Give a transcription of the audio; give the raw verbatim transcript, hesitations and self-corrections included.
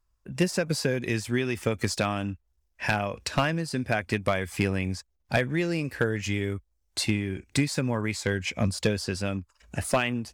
This episode is really focused on how time is impacted by our feelings. I really encourage you to do some more research on Stoicism. I find